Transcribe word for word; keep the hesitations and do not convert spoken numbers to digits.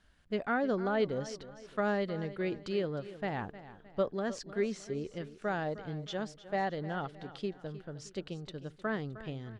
They are the lightest, fried in a great deal of fat, but less greasy if fried in just fat enough to keep them from sticking to the frying pan.